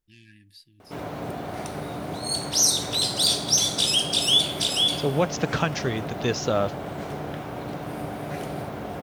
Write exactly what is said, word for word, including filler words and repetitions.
So what's the country that this uh